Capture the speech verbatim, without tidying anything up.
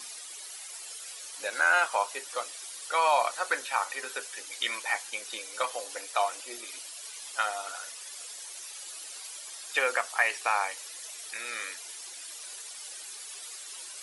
เดี๋ยวหน้าขอคิดก่อนก็ถ้าเป็นฉากที่รู้สึกถึง impact จริงๆก็คงเป็นตอนที่เจอกับไอน์สไตน์อืม